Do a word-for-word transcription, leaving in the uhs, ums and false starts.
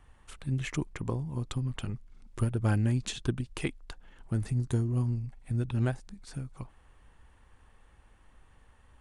indestructible automaton, bred by nature to be kicked when things go wrong in the domestic circle.